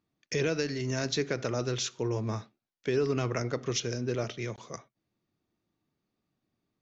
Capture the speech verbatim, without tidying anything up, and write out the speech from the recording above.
Era del llinatge català dels Colomar, però d'una branca procedent de La Rioja.